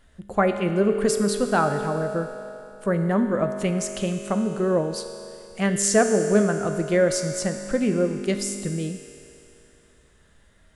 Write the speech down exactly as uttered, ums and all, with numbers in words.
Quite a little Christmas without it, however, for a number of things came from the girls, and several women of the garrison sent pretty little gifts to me.